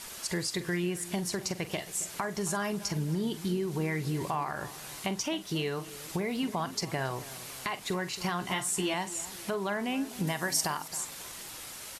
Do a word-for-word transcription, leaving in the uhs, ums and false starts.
Master's degrees and certificates are designed to meet you where you are and take you where you want to go. At Georgetown S C S, the learning never stops.